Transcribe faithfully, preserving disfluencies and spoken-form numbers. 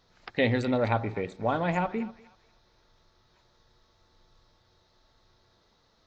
Okay, here's another happy face. Why am I happy?